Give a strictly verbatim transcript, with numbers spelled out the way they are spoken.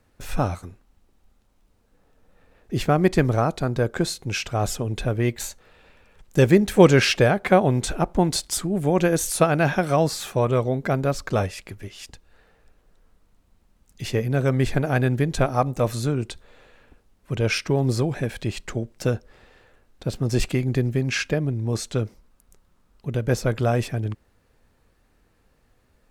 Fahren. Ich war mit dem Rad an der Küstenstraße unterwegs. Der Wind wurde stärker und ab und zu wurde es zu einer Herausforderung an das Gleichgewicht. Ich erinnere mich an einen Winterabend auf Sylt, wo der Sturm so heftig tobte, dass man sich gegen den Wind stemmen musste, oder besser gleich einen